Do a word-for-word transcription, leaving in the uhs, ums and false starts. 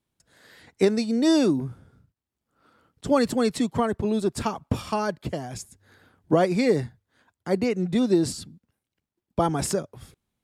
In the new twenty twenty-two Chronic Palooza Top Podcast right here, I didn't do this by myself.